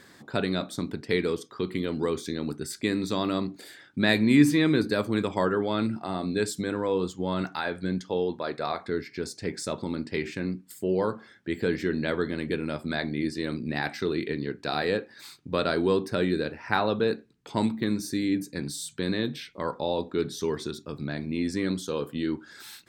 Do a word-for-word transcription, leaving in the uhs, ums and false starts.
cutting up some potatoes, cooking them, roasting them with the skins on them. Magnesium is definitely the harder one. Um, this mineral is one I've been told by doctors just take supplementation for, because you're never going to get enough magnesium naturally in your diet. But I will tell you that halibut, pumpkin seeds, and spinach are all good sources of magnesium. So if you